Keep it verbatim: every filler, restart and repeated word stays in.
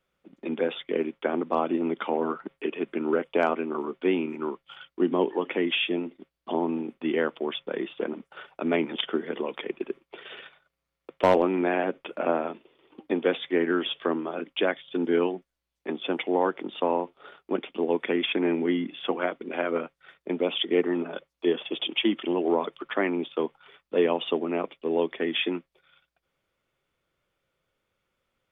investigated, found a body in the car. It had been wrecked out in a ravine in a remote location on the Air Force Base, and a maintenance crew had located it. Following that, uh, investigators from uh, Jacksonville in Central Arkansas went to the location, and we so happened to have a investigator and the, the assistant chief in Little Rock for training, so they also went out to the location.